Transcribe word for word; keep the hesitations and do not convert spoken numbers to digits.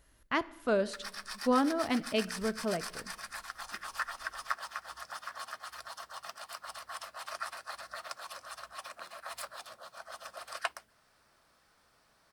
At first, guano and eggs were collected.